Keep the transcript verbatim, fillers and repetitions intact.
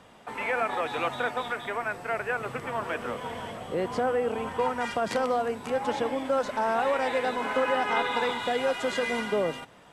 Miguel Arroyo, los tres hombres que van a entrar ya en los últimos metros. Echave y Rincón han pasado a veintiocho segundos, ahora llega Montoya a treinta y ocho segundos.